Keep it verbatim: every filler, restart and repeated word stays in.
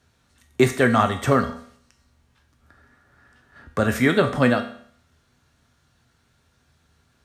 if they're not eternal. But if you're going to point out